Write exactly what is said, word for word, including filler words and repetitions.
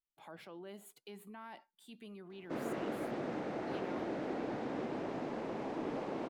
partial list is not keeping your readers safe. You know?